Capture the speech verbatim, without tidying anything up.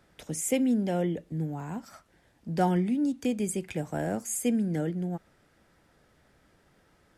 séminoles noirs dans l'unité des éclaireurs séminoles noirs.